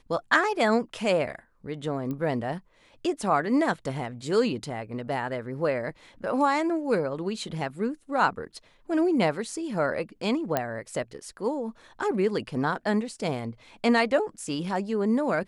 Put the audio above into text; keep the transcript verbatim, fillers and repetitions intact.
"Well, I don't care," rejoined Brenda. "It's hard enough to have Julia tagging about everywhere, but why in the world we should have Ruth Roberts when we never see her anywhere except at school, I really cannot understand, and I don't see how you and Nora